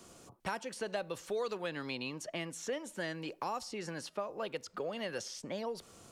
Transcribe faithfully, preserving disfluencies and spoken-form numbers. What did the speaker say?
Patrick said that before the winter meetings, and since then, the offseason has felt like it's going at a snail's